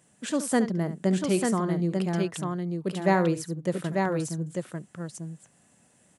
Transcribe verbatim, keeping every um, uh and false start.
Social sentiment then takes on a new character, which varies with different varies with different persons.